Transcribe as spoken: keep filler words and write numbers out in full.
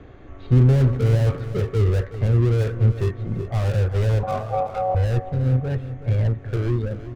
Keyboard layouts with a rectangular entity are available in American English and Korean.